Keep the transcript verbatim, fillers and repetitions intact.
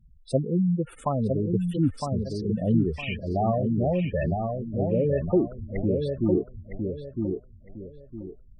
some indefinable diffuseness in anguish, allowing now and then a ray of hope to pierce through it.